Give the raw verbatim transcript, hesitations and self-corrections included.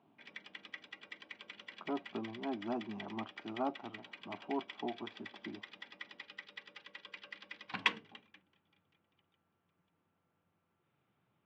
Как поменять задние амортизаторы на Ford Focus три?